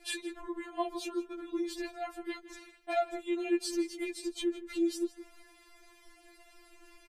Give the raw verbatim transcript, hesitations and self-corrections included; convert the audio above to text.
Senior program officer of the Middle East and Africa at the United States Institute of Peace.